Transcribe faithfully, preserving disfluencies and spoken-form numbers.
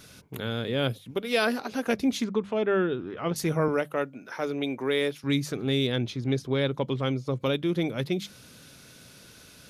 Uh, yeah, but yeah, I, like I think she's a good fighter. Obviously, her record hasn't been great recently, and she's missed weight a couple of times and stuff. But I do think I think she,